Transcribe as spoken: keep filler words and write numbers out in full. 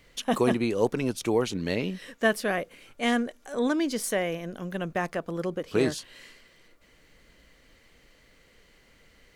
going to be opening its doors in May? That's right. And let me just say, and I'm going to back up a little bit here. Please.